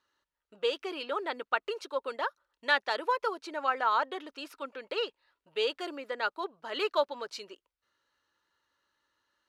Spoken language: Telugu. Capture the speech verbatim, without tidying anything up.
బేకరీలో నన్ను పట్టించుకోకుండా నా తరువాత వచ్చిన వాళ్ళ ఆర్డర్లు తీసుకుంటుంటే బేకర్ మీద నాకు భలే కోపమొచ్చింది.